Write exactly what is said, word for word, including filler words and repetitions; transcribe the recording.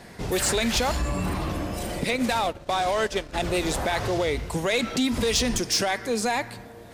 with Slingshot. Pinged out by Origin, and they just back away. Great deep vision to track the Zac.